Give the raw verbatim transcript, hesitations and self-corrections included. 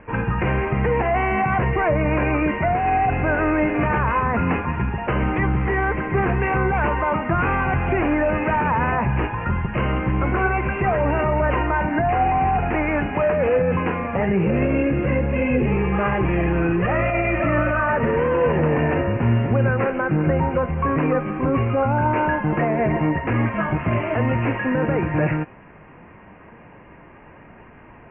And you kiss me, baby.